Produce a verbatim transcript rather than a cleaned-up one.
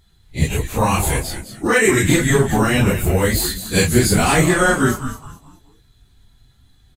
into profit. Ready to give your brand a voice? Then visit I Hear Everything.